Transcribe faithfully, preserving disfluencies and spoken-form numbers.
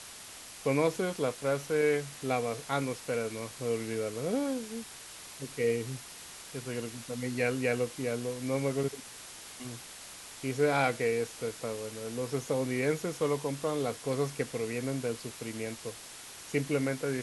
¿Conoces la frase lava? Ah, no, espera, no, no olvídalo. Ah, ok, eso creo que también ya, ya lo, ya lo, no me acuerdo. Mm. Dice, ah, ok, esto está bueno. Los estadounidenses solo compran las cosas que provienen del sufrimiento. Simplemente